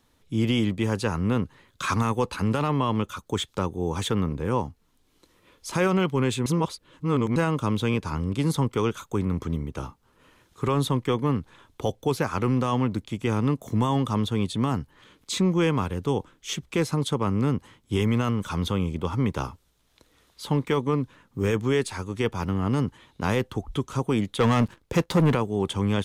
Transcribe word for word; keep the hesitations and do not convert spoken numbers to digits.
일희일비하지 않는 강하고 단단한 마음을 갖고 싶다고 하셨는데요. 사연을 보내신 스머스는 섬세한 감성이 담긴 성격을 갖고 있는 분입니다. 그런 성격은 벚꽃의 아름다움을 느끼게 하는 고마운 감성이지만 친구의 말에도 쉽게 상처받는 예민한 감성이기도 합니다. 성격은 외부의 자극에 반응하는 나의 독특하고 일정한 패턴이라고 정의할